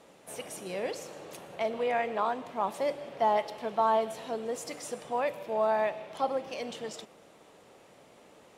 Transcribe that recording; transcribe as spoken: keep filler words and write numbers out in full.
Six years, and we are a nonprofit that provides holistic support for public interest